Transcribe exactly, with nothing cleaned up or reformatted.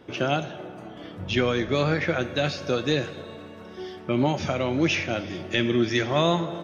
کرد جایگاهش رو از دست داده و ما فراموش کردیم. امروزی ها